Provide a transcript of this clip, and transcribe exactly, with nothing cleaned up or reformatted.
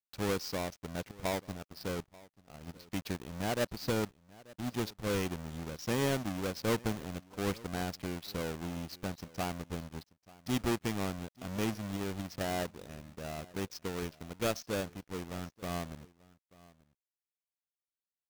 Tourist Sauce, the Metropolitan episode. Uh, he was featured in that episode. He just played in the U S A M, the U S Open, and of course the Masters, so we spent some time with him just debriefing on the amazing year he's had, and uh, great stories from Augusta and people he learned from, and